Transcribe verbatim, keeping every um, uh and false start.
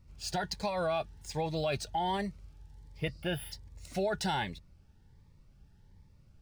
Start the car up, throw the lights on, hit this four times.